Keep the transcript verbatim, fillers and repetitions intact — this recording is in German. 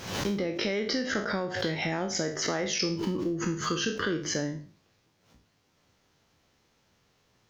In der Kälte verkauft der Herr seit zwei Stunden ofenfrische Brezeln.